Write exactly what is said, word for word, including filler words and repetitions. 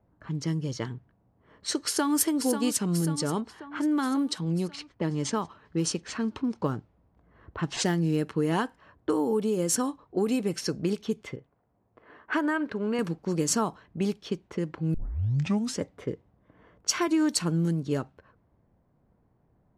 간장게장, 숙성 생고기 전문점 한마음 정육식당에서 외식 상품권, 밥상 위의 보약 또 오리에서 오리백숙 밀키트, 하남 동네 북국에서 밀키트 봉종 세트, 차류 전문기업